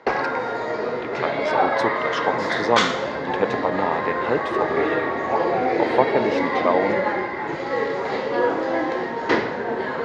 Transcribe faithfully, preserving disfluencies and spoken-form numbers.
Die kleine Sau zuckte erschrocken zusammen und hätte beinahe den Halt verloren. Auf wackerlichen Klauen